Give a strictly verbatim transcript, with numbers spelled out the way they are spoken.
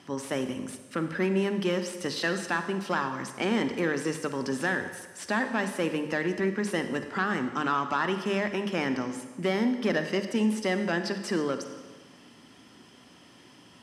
savings. From premium gifts to show-stopping flowers and irresistible desserts, start by saving thirty-three percent with Prime on all body care and candles. Then get a fifteen stem bunch of tulips